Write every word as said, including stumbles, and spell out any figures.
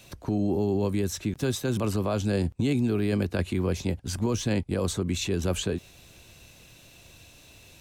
kół łowieckich. To jest też bardzo ważne. Nie ignorujemy takich właśnie zgłoszeń. Ja osobiście zawsze